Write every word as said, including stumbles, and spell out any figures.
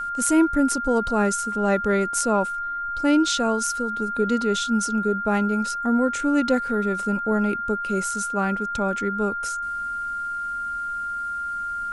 The same principle applies to the library itself. Plain shelves filled with good editions and good bindings are more truly decorative than ornate bookcases lined with tawdry books.